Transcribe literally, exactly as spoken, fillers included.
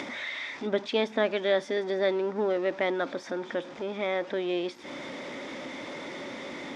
बच्चियाँ इस तरह के ड्रेसेस डिज़ाइनिंग हुए हुए पहनना पसंद करती हैं, तो ये इस